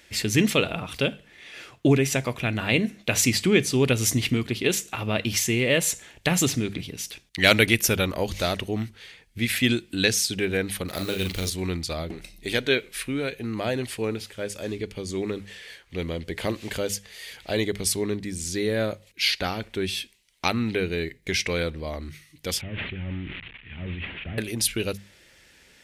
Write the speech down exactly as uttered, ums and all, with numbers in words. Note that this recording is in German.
ich es für sinnvoll erachte. Oder ich sage auch klar, nein, das siehst du jetzt so, dass es nicht möglich ist, aber ich sehe es, dass es möglich ist. Ja, und da geht es ja dann auch darum, wie viel lässt du dir denn von anderen Personen sagen? Ich hatte früher in meinem Freundeskreis einige Personen oder in meinem Bekanntenkreis einige Personen, die sehr stark durch andere gesteuert waren. Das heißt, sie haben ja, sich Style Inspiration